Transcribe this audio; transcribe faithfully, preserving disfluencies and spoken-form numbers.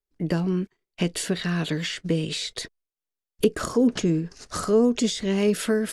dan het verradersbeest. Ik groet u, grote schrijver